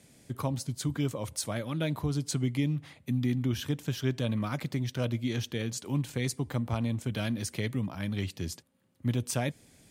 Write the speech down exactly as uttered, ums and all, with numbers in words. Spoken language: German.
bekommst du Zugriff auf zwei Online-Kurse zu Beginn, in denen du Schritt für Schritt deine Marketingstrategie erstellst und Facebook-Kampagnen für deinen Escape Room einrichtest. Mit der Zeit